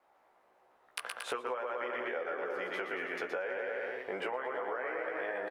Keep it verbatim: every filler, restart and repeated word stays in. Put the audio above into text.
So glad to be together with each of you today, enjoying the rain and